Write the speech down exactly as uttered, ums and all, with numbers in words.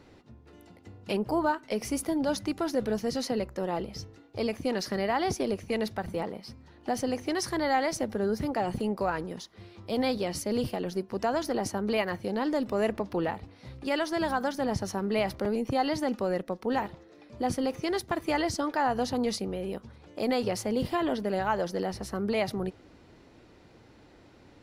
En Cuba existen dos tipos de procesos electorales, elecciones generales y elecciones parciales. Las elecciones generales se producen cada cinco años. En ellas se elige a los diputados de la Asamblea Nacional del Poder Popular y a los delegados de las asambleas provinciales del Poder Popular. Las elecciones parciales son cada dos años y medio. En ellas se elige a los delegados de las asambleas municipales